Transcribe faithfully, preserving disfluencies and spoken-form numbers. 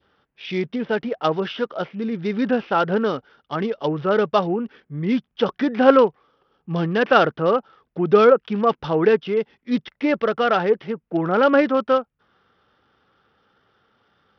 शेतीसाठी आवश्यक असलेली विविध साधनं आणि अवजारं पाहून मी चकित झालो. म्हणण्याचा अर्थ, कुदळ किंवा फावड्याचे इतके प्रकार आहेत हे कोणाला माहीत होतं?